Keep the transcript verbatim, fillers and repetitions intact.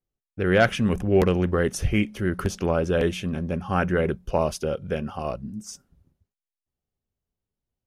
The reaction with water liberates heat through crystallization, and then hydrated plaster then hardens.